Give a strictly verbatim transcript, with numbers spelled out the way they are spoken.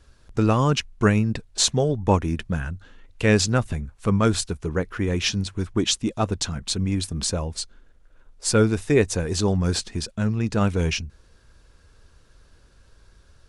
The large-brained, small-bodied man cares nothing for most of the recreations with which the other types amuse themselves, so the theatre is almost his only diversion.